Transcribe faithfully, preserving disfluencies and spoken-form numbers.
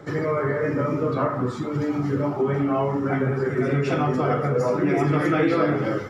In terms of not misusing, you know, going out and there is a restriction also happens on the flight.